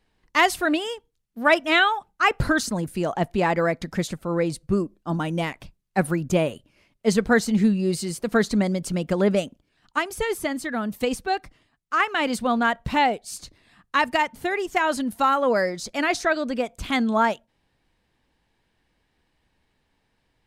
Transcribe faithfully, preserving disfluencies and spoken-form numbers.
As for me, right now, I personally feel F B I Director Christopher Wray's boot on my neck every day as a person who uses the First Amendment to make a living. I'm so censored on Facebook, I might as well not post. I've got thirty thousand followers and I struggle to get ten likes.